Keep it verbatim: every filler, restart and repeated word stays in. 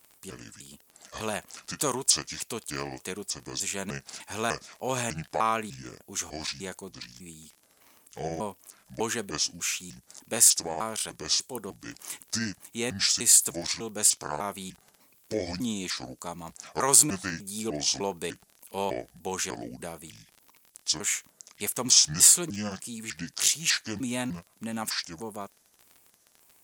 trpělivý. Hle, tyto ruce těchto těl, ty ruce bez ženy, hle, oheň pálí je, už hoří jako dříví. O, Bože bez uší, bez tváře, bez podoby, ty, jenž jsi stvořil bez práví, pohni již rukama, rozmytej dílo zloby, o Bože loudavý. Což je v tom smysl nějaký vždy křížkem jen nenavštěvovat.